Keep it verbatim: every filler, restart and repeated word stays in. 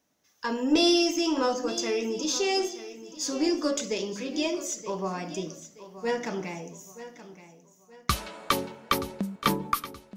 amazing mouth-watering dishes. So we'll go to the ingredients of our day. Welcome guys. Welcome guys.